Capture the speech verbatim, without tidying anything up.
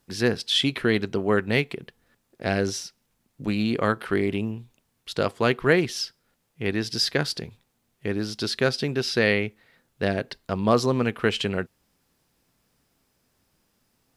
exist. She created the word naked, as we are creating stuff like race. It is disgusting. It is disgusting to say that a Muslim and a Christian are